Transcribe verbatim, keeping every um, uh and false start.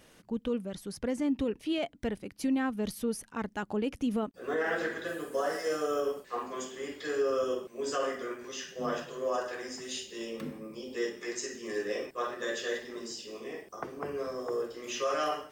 Trecutul versus prezentul, fie perfecțiunea versus arta colectivă. Noi anul trecut în Dubai am construit muza lui Brâncuș cu ajutorul a treizeci de mii de piețe din lemn, toate de aceeași dimensiune. Acum în Timișoara